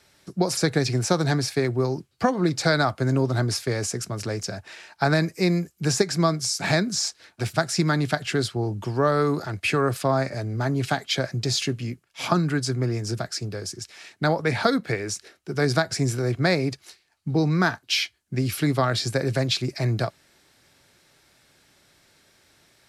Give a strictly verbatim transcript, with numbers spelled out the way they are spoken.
what's circulating in the southern hemisphere will probably turn up in the northern hemisphere six months later. And then in the six months hence, the vaccine manufacturers will grow and purify and manufacture and distribute hundreds of millions of vaccine doses. Now, what they hope is that those vaccines that they've made will match the flu viruses that eventually end up